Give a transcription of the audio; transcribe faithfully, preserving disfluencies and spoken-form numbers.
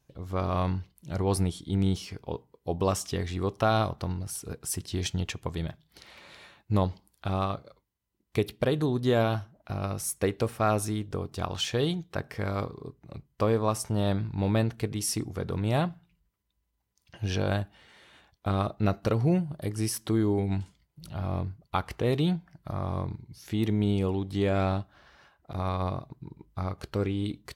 v rôznych iných oblastiach života, o tom si tiež niečo povieme. No, keď prejdú ľudia z tejto fázy do ďalšej, tak to je vlastne moment, kedy si uvedomia, že na trhu existujú aktéri, firmy, ľudia, ktorí,